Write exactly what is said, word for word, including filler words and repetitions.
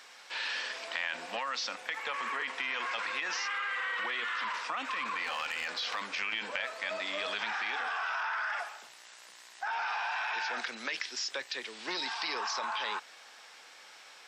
And Morrison picked up a great deal of his way of confronting the audience from Julian Beck and the Living Theater. If one can make the spectator really feel some pain,